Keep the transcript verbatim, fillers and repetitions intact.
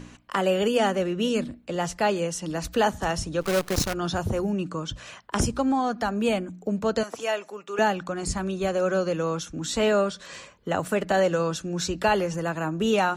alegría de vivir en las calles, en las plazas, y yo creo que eso nos hace únicos, así como también un potencial cultural con esa milla de oro de los museos, la oferta de los musicales de la Gran Vía,